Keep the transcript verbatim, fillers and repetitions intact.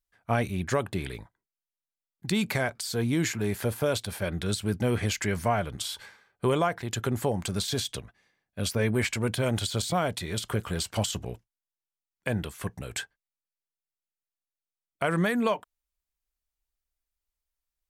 that is drug dealing. D CATs are usually for first offenders with no history of violence, who are likely to conform to the system, as they wish to return to society as quickly as possible. End of footnote. I remain locked